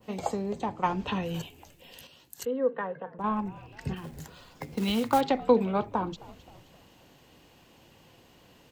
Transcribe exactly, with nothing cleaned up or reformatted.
ไปซื้อจากร้านไทยที่อยู่ไกลจากบ้านนะคะทีนี้ก็จะปรุงรสตาม